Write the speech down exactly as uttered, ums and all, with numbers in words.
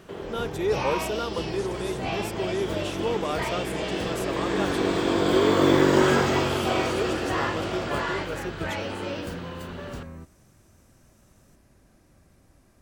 ના જે હોયસલા મંદિરોને યુનેસ્કોએ વિશ્વ વારસા સૂચિમાં સમાવ્યા છે તે સ્થાપત્ય માટે પ્રસિદ્ધ છે.